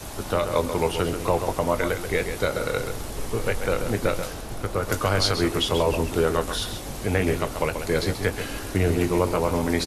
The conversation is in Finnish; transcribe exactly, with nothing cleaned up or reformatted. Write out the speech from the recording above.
että on tulossa kauppakamarillekin, että, että mitä katsoin, että kahdessa viikossa lausuntoja kaksi neljä kappaletta ja sitten viime viikolla tavannut ministeri